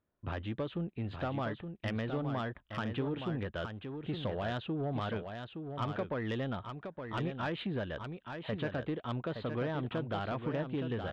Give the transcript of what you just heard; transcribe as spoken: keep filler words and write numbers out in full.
भाजीपासून Instamart, Amazon mart हांचे वरसून घेतात की सवाय आसूं वो म्हारग आमकां पडलेले ना, आमी आळशी जाल्यात, हेच्या खातीर आमकां सगळे आमच्या दारा फुड्यात येयल्ले जाय.